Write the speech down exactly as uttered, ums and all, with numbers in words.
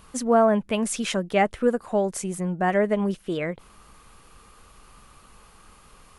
is well and thinks he shall get through the cold season better than we feared.